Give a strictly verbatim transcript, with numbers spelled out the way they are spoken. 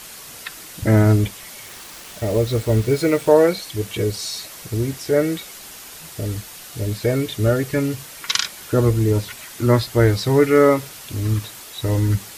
And I also found this in a forest, which is wheat sand, some one cent, American, probably was lost by a soldier, and some